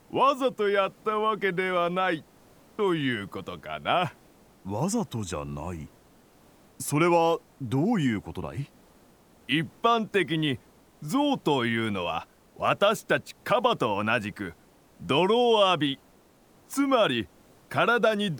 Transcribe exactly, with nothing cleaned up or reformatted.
わざとやったわけではないということかな。わざとじゃない。それはどういうことだい？一般的に象というのは私たちカバと同じく泥を浴び、つまり体に